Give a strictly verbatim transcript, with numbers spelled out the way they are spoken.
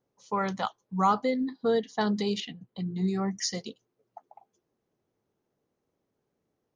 for the Robin Hood Foundation in New York City.